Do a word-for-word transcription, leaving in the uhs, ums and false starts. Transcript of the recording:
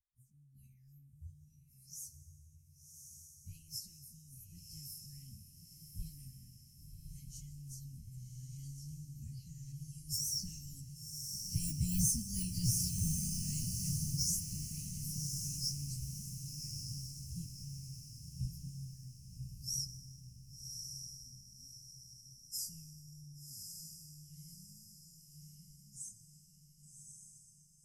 based off of the different, you know, legends and origins and what have you. So they basically describe those three different reasons why people become werewolves. So one is